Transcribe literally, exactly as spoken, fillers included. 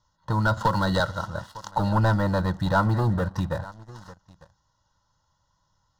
Té una forma allargada, com una mena de piràmide invertida.